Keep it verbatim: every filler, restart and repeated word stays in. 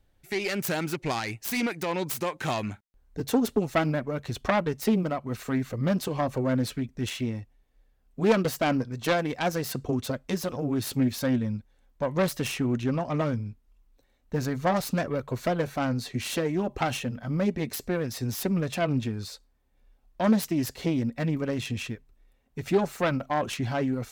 Fee and terms apply. See mcdonalds dot com. The TalkSport Fan Network is proudly teaming up with Free for Mental Health Awareness Week this year. We understand that the journey as a supporter isn't always smooth sailing, but rest assured you're not alone. There's a vast network of fellow fans who share your passion and may be experiencing similar challenges. Honesty is key in any relationship. If your friend asks you how you are